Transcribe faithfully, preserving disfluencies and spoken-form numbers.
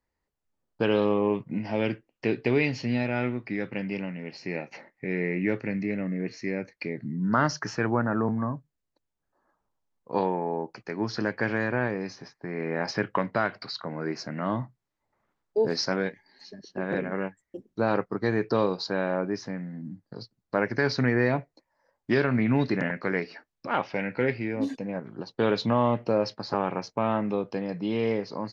Pero, a ver, te, te voy a enseñar algo que yo aprendí en la universidad. Eh, yo aprendí en la universidad que más que ser buen alumno o que te guste la carrera es este, hacer contactos, como dicen, ¿no? Es Uf, saber, saber súper. hablar. Claro, porque hay de todo. O sea, dicen, pues, para que te hagas una idea, yo era un inútil en el colegio. Paf, en el colegio yo tenía las peores notas, pasaba raspando, tenía diez once